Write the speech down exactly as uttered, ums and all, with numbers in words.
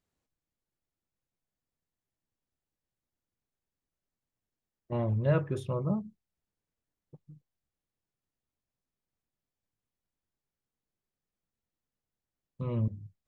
Hı, ne yapıyorsun orada? Hı.